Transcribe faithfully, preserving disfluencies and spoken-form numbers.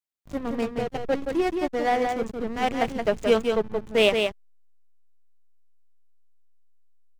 En ese momento la policía deberá de solucionar la situación como sea.